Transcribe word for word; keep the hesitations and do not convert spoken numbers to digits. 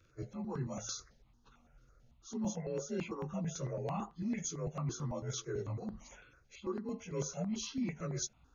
と思います。そもそも聖書の神様は唯一の神様ですけれども、一人ぼっちの寂しい神様